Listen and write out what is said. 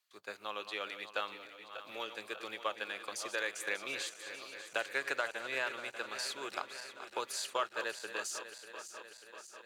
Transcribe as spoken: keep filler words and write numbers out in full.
Cu tehnologia o limităm mult încât unii poate ne consideră extremiști, dar cred că dacă nu iei anumite măsuri, poți foarte repede să